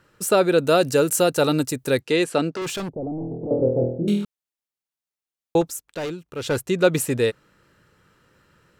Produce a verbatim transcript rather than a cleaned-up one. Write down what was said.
ಎರಡು ಸಾವಿರದ ಜಲ್ಸಾ ಚಲನಚಿತ್ರಕ್ಕೆ ಸಂತೋಷಂ ಚಲನಚಿತ್ರ ಪ್ರಶಸ್ತಿ, ಗ್ಲೋಬ್ ಸ್ಟೈಲ್ ಪ್ರಶಸ್ತಿ ಲಭಿಸಿದೆ.